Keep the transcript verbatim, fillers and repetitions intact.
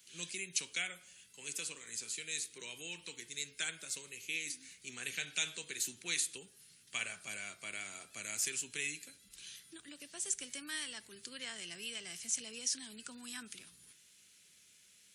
no quieren chocar con estas organizaciones pro aborto que tienen tantas O N Ges y manejan tanto presupuesto para, para, para, para hacer su prédica? No, lo que pasa es que el tema de la cultura, de la vida, la defensa de la vida es un abanico muy amplio.